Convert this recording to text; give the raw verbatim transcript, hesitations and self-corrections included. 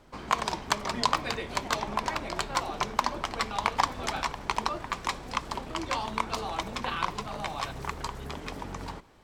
อยู่ตั้งแต่เด็กกับมึงแม่งอย่างนี้ตลอดมึงคิดว่ากูเป็นน้องแล้วมึงจะแบบมึงต้องมึงต้องยอมมึงตลอดมึงด่ากูตลอดอ่ะ